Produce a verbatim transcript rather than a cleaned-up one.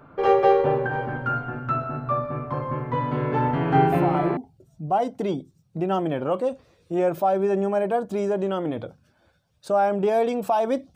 five by three denominator. Okay, here five is the numerator, three is the denominator. So I am dividing five with